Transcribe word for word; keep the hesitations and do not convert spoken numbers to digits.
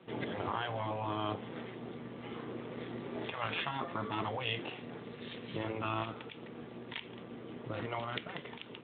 I will uh, give it a shot for about a week and uh, let you know what I think.